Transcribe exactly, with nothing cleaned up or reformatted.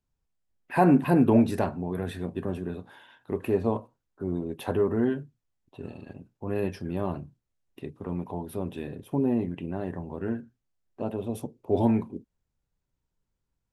한, 한 농지당 뭐 이런 식으로 이런 식으로 해서 그렇게 해서 그 자료를 이제 보내주면 이렇게 그러면 거기서 이제 손해율이나 이런 거를 따져서 소- 보험